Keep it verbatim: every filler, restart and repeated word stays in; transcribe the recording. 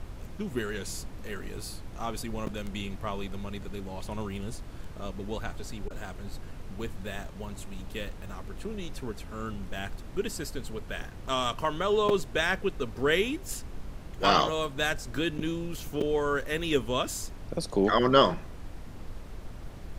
through various areas. Obviously, one of them being probably the money that they lost on arenas, uh, but we'll have to see what happens with that once we get an opportunity to return back to good assistance with that. Uh, Carmelo's back with the braids. Wow. I don't know if that's good news for any of us. That's cool. I don't know.